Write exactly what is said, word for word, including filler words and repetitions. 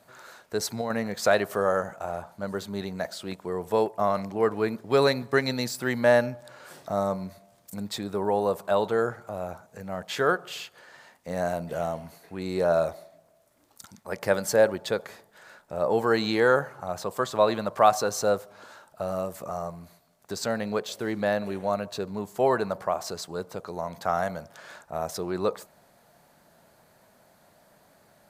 this morning. Excited for our uh, members meeting next week, where we'll vote on, Lord willing, bringing these three men um, into the role of elder uh, in our church. And um, we, uh, like Kevin said, we took uh, over a year. Uh, so first of all, even the process of of um, discerning which three men we wanted to move forward in the process with took a long time. And uh, so we looked